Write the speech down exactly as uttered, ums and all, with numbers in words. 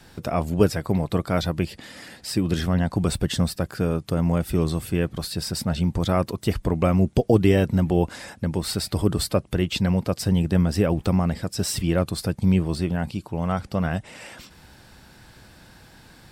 A vůbec jako motorkář, abych si udržoval nějakou bezpečnost, tak to je moje filozofie. Prostě se snažím pořád od těch problémů poodjet nebo, nebo se z toho dostat pryč, nemotat se někde mezi autama, nechat se svírat ostatními vozy v nějakých kolonách, to ne.